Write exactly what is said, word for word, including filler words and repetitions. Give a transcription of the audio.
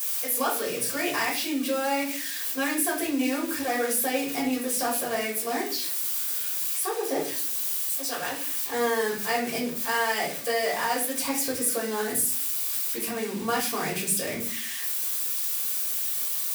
It's lovely. It's great. I actually enjoy learning something new. Could I recite any of the stuff that I've learned? Some of it. That's not bad. Um, I'm in uh, the as the textbook is going on, it's becoming much more interesting.